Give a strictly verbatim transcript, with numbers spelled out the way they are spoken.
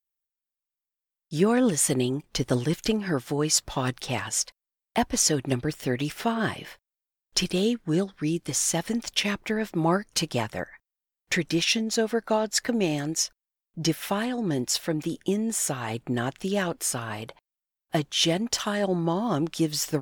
You're listening to the Lifting Her Voice podcast, episode number thirty-five. Today we'll read the seventh chapter of Mark together. Traditions over God's commands, defilements from the inside, not the outside. A Gentile mom gives the